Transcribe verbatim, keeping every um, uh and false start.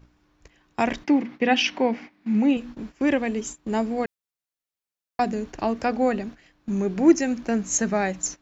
Артур Пирожков, мы вырвались на волю, падают алкоголем, мы будем танцевать.